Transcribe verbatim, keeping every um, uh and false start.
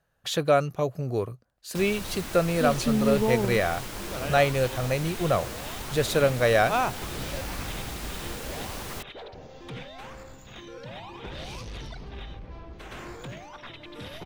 यक्षगान फावखुंगुर श्री चित्तनी रामचन्द्र हेगड़ेआ नायनो थांनायनि उनाव यक्षरंगाया